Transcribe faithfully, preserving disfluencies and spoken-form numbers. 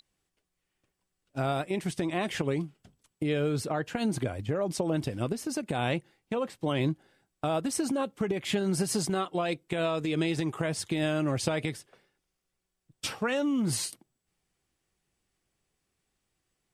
Uh, interesting, actually, is our trends guy, Gerald Celente. Now, this is a guy, he'll explain, uh, this is not predictions, this is not like uh, the amazing Kreskin or psychics. Trends